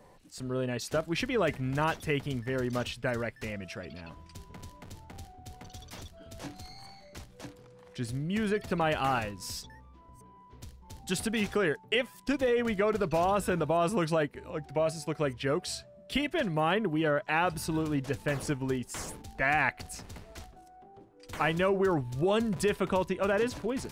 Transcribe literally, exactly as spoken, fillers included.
Some really nice stuff. We should be, like, not taking very much direct damage right now. Just music to my eyes. Just to be clear, if today we go to the boss and the boss looks like, like the bosses look like jokes, keep in mind we are absolutely defensively stacked. I know we're one difficulty. Oh, that is poison.